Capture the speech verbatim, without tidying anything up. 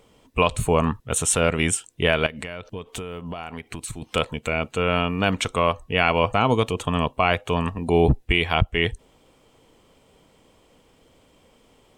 platform, ez a service jelleggel, ott bármit tudsz futtatni, tehát nem csak a Java támogatott, hanem a Python, Go, pé há pé.